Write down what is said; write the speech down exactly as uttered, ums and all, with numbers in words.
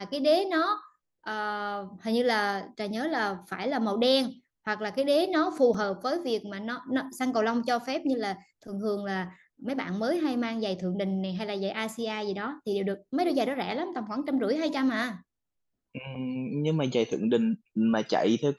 cái đế nó uh, hình như là Trà nhớ là phải là màu đen, hoặc là cái đế nó phù hợp với việc mà nó, nó săn cầu lông cho phép, như là thường thường là mấy bạn mới hay mang giày Thượng Đình này hay là giày a xê i gì đó thì đều được. Mấy đôi giày đó rẻ lắm, tầm khoảng trăm rưỡi hai trăm à. Ừ, nhưng mà giày Thượng Đình mà chạy theo